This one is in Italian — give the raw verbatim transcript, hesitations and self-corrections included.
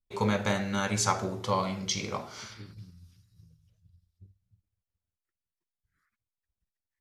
come ben risaputo in giro.